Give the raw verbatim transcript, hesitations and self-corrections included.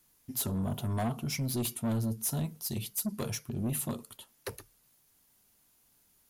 Zur mathematischen Sichtweise zeigt sich zum Beispiel wie folgt.